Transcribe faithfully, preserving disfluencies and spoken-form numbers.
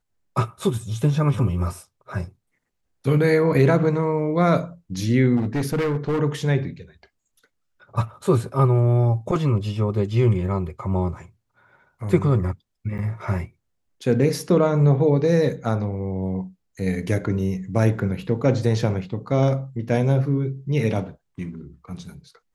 あ、そうです。自転車の人もいます。はい。それを選ぶのは自由で、それを登録しないといけないと。あ、そうです。あのー個人の事情で自由に選んで構わないということになるんですね。はい。じゃあ、レストランの方で、あのーえー逆にバイクの人か自転車の人かみたいな風に選ぶっていう感じなんですか？